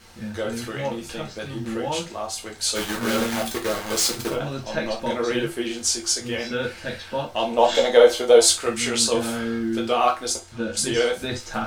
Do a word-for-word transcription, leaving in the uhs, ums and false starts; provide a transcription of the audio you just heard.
yeah, go so through anything that he preached last week, so you really have to go and listen to that. I'm not going to read Ephesians six again. I'm not going to go through those scriptures of the darkness that covers the earth. This